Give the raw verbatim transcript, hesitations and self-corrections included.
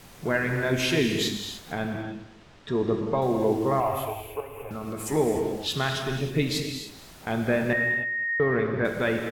wearing no shoes, until the bowl or glass was broken on the floor, smashed into pieces, and then ensuring that they